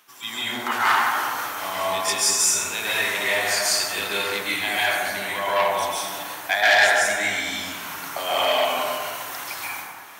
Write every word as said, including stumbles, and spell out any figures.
fuel. Um, it's a synthetic gas. It doesn't give you half as many problems as the